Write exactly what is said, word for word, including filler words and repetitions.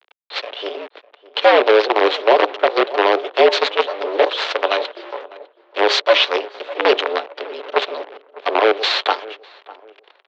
said he. Cannibalism was more prevalent among the ancestors of the most civilized people, and especially, if major like to be personal, among the Scotch.